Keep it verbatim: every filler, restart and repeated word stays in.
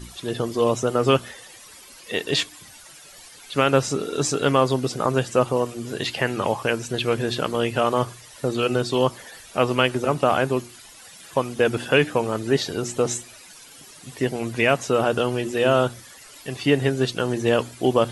nicht und sowas sind. Also ich ich meine, das ist immer so ein bisschen Ansichtssache und ich kenne auch jetzt nicht wirklich Amerikaner persönlich so. Also mein gesamter Eindruck von der Bevölkerung an sich ist, dass deren Werte halt irgendwie sehr, in vielen Hinsichten irgendwie sehr oberflächlich